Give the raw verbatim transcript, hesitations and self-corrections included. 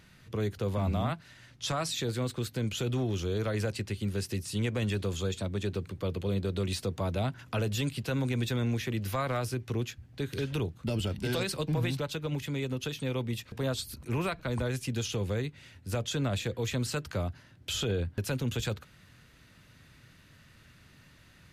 projektowana. Czas się w związku z tym przedłuży, realizacji tych inwestycji. Nie będzie do września, będzie do, prawdopodobnie do, do listopada, ale dzięki temu nie będziemy musieli dwa razy pruć tych y, dróg. Dobrze. I to jest odpowiedź, mm-hmm. dlaczego musimy jednocześnie robić, ponieważ rura kanalizacji deszczowej zaczyna się osiemsetka przy centrum przesiadkowym